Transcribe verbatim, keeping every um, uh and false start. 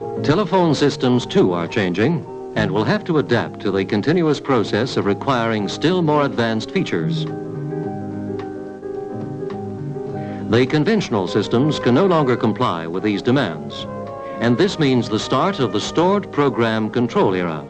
Telephone systems, too, are changing and will have to adapt to the continuous process of requiring still more advanced features. The conventional systems can no longer comply with these demands, and this means the start of the stored program control era.